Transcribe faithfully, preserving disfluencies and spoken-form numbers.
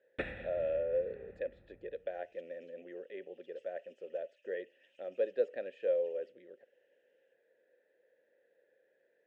uh, attempts to get it back, and, and, and we were able to get it back, and so that's great. Um, but it does kind of show as we were